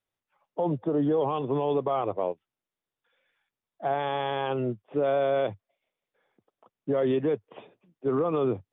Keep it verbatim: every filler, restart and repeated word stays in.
om te de Johan van Oldenbarneveld. En uh, ja, je doet de runnen